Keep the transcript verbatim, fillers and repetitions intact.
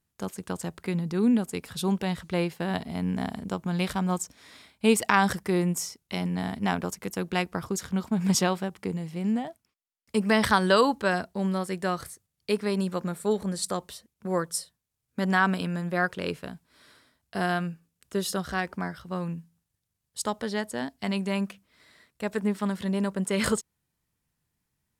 dat ik dat heb kunnen doen. Dat ik gezond ben gebleven en uh, dat mijn lichaam dat heeft aangekund. En uh, nou, dat ik het ook blijkbaar goed genoeg met mezelf heb kunnen vinden. Ik ben gaan lopen omdat ik dacht, ik weet niet wat mijn volgende stap wordt. Met name in mijn werkleven. Um, dus dan ga ik maar gewoon stappen zetten. En ik denk, ik heb het nu van een vriendin op een tegeltje.